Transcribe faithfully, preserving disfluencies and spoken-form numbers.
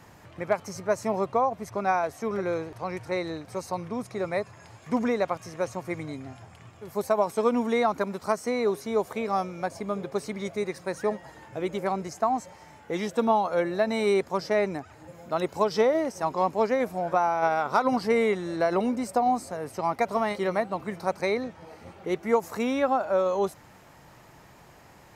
Mes participations records, puisqu'on a sur le Trans-Jute Trail soixante-douze kilomètres, doublé la participation féminine. Il faut savoir se renouveler en termes de tracé et aussi offrir un maximum de possibilités d'expression avec différentes distances. Et justement, l'année prochaine, dans les projets, c'est encore un projet, on va rallonger la longue distance sur un quatre-vingts kilomètres, donc ultra trail, et puis offrir euh, aux